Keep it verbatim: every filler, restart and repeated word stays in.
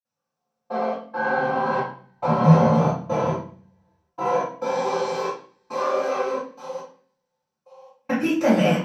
Capitale